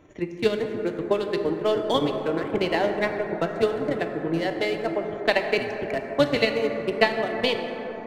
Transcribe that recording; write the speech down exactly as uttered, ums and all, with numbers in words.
Restricciones y protocolos de control Omicron han generado gran preocupación entre la comunidad médica por sus características, pues se le han identificado al menos